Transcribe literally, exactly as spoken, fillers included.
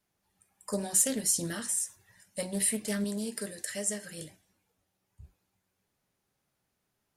Commencée le six mars, elle ne fut terminée que le treize avril.